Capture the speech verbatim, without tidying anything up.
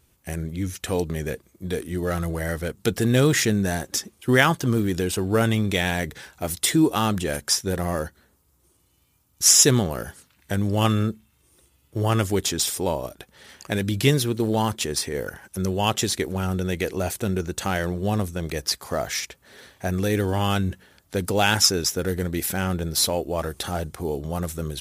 and you've told me that, that you were unaware of it, but the notion that throughout the movie there's a running gag of two objects that are similar and one one of which is flawed. And it begins with the watches here, and the watches get wound and they get left under the tire, and one of them gets crushed. And later on, the glasses that are going to be found in the saltwater tide pool, one of them is